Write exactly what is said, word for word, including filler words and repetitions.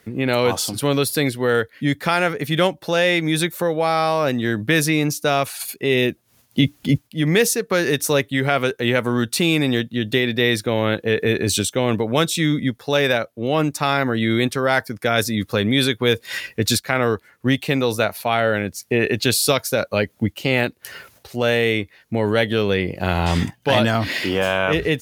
You know, awesome. it's, it's one of those things where you kind of, if you don't play music for a while and you're busy and stuff, it you you, you miss it. But it's like you have a you have a routine and your your day to day is going it, is just going. But once you you play that one time or you interact with guys that you played music with, it just kind of rekindles that fire. And it's it, it just sucks that like we can't play more regularly. Um, but I know. Yeah, it, it's